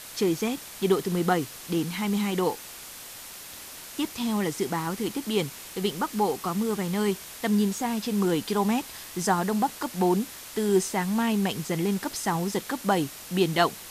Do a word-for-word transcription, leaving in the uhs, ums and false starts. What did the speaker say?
trời rét, nhiệt độ từ mười bảy đến hai mươi hai độ. Tiếp theo là dự báo thời tiết biển. Ở vịnh Bắc Bộ có mưa vài nơi, tầm nhìn xa trên mười ki lô mét, gió Đông Bắc cấp bốn, từ sáng mai mạnh dần lên cấp sáu, giật cấp bảy, biển động.